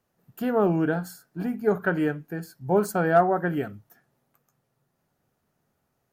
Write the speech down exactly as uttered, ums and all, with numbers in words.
quemaduras, líquidos calientes, bolsa de agua caliente.